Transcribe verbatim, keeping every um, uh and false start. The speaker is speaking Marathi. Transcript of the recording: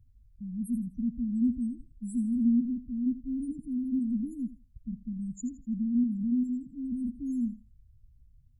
आज रात्रीपर्यंत जर मी हे काम पूर्ण केलं नाही तर कदाचित उद्या मॅडम मला ओरडतील.